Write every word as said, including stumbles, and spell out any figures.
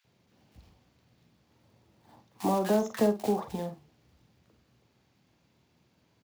молдавская кухня